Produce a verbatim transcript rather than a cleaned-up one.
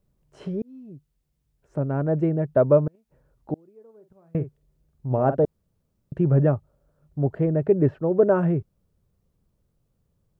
छी, सनाना जे हिन टब में कोरीअड़ो वेठो आहे। मां त थी भॼां, मूंखे हिनखे ॾिसणो बि न आहे।